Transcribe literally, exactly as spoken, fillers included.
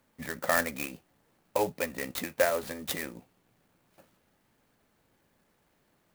Andrew Carnegie, opened in two thousand two.